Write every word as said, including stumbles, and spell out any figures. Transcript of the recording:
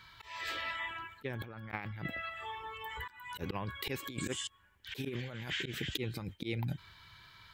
แก้พลังงานครับเดี๋ยวลองเทสอีกสักเกมก่อนครับอีกสักเกมสองเกมครับ